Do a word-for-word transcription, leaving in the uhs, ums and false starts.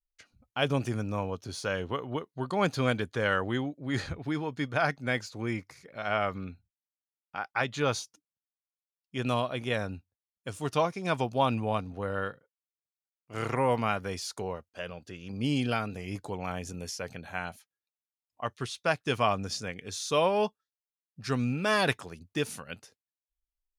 I don't even know what to say. We're we're we're going to end it there. We we we will be back next week. Um, I I just, you know, again, if we're talking of a one one where Roma, they score a penalty, Milan, they equalize in the second half, our perspective on this thing is so dramatically different